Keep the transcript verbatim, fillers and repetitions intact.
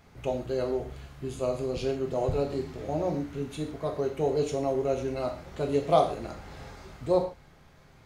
u tom delu izrazila želju da odradi po onom principu kako je to već ona urađena kad je pravljena. Dok